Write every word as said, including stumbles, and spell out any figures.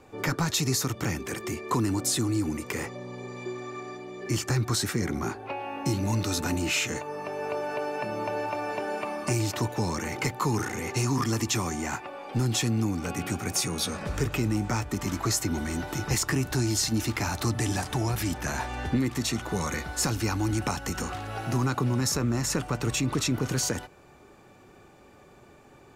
capaci di sorprenderti con emozioni uniche. Il tempo si ferma, il mondo svanisce e il tuo cuore che corre e urla di gioia. Non c'è nulla di più prezioso, perché nei battiti di questi momenti è scritto il significato della tua vita. Mettici il cuore, salviamo ogni battito. Dona con un S M S al quattro cinque cinque tre sette.